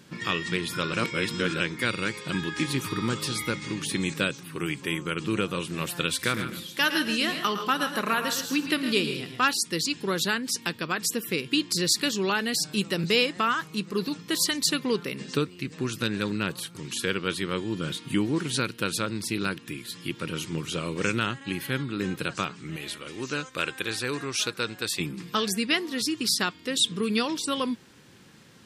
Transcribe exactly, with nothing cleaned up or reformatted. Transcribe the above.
El peix de l'Arapa és d'olla encàrrec, embotits i formatges de proximitat, fruita i verdura dels nostres camps. Cada dia el pa de Terrades cuit amb llenya, pastes i croissants acabats de fer, pizzas casolanes i també pa i productes sense gluten. Tot tipus d'enllaunats, conserves i begudes, iogurts artesans i làctics. I per esmorzar o berenar li fem l'entrepà, més beguda, per tres euros setanta-cinc. Els divendres i dissabtes, brunyols de l'Empordà.